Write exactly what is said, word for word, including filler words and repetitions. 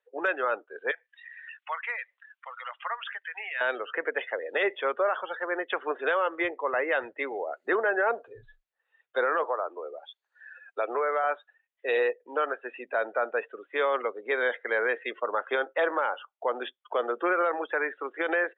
un año antes, ¿eh? ¿Por qué? Porque los prompts que tenían, los G P Ts que habían hecho, todas las cosas que habían hecho funcionaban bien con la I A antigua, de un año antes, pero no con las nuevas. Las nuevas eh, no necesitan tanta instrucción, lo que quieren es que les des información. Es más, cuando, cuando tú les das muchas instrucciones,